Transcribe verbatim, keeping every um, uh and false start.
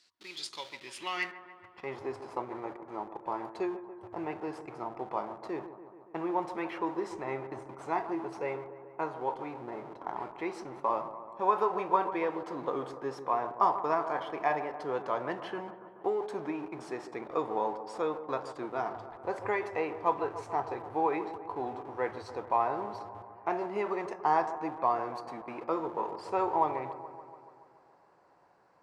we just copy this line, change this to something like example biome two, and make this example biome two. And we want to make sure this name is exactly the same as what we've named our JSON file. However, we won't be able to load this biome up without actually adding it to a dimension or to the existing overworld, so let's do that. Let's create a public static void called register biomes, and in here we're going to add the biomes to the overworld. So all I'm going to